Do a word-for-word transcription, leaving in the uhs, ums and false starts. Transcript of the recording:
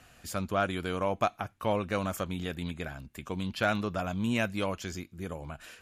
Il Santuario d'Europa accolga una famiglia di migranti, cominciando dalla mia diocesi di Roma.